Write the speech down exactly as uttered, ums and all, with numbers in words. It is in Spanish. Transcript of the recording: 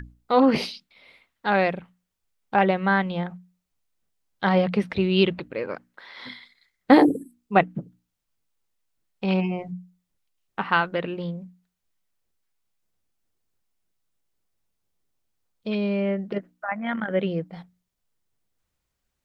Uy, a ver, Alemania. Ay, hay que escribir, qué presa. Bueno, eh, ajá, Berlín. Eh, de España a Madrid.